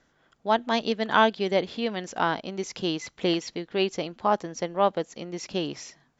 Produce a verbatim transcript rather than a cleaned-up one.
One might even argue that humans are, in this case, placed with greater importance than robots in this case.